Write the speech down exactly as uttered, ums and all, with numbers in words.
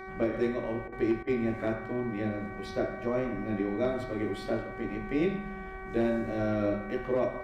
Baik tengok Upin Ipin yang kartun yang Ustaz join dengan diorang sebagai Ustaz Upin Ipin, dan uh, Iqra